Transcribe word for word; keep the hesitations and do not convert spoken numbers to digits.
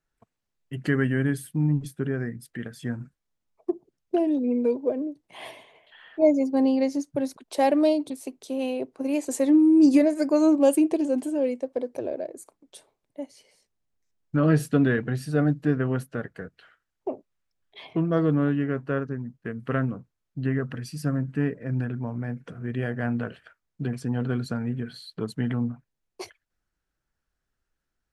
Y qué bello, eres una historia de inspiración. Tan lindo, Juan. Gracias, Juan, y gracias por escucharme. Yo sé que podrías hacer millones de cosas más interesantes ahorita, pero te lo agradezco mucho. Gracias. No es donde precisamente debo estar, Kat. Un mago no llega tarde ni temprano, llega precisamente en el momento, diría Gandalf, del Señor de los Anillos, dos mil uno.